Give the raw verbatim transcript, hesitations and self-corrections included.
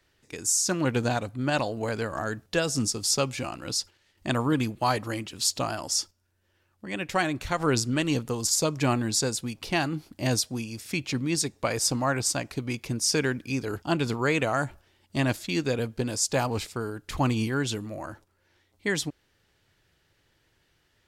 is similar to that of metal, where there are dozens of subgenres and a really wide range of styles. We're going to try and cover as many of those subgenres as we can, as we feature music by some artists that could be considered either under the radar, and a few that have been established for twenty years or more. Here's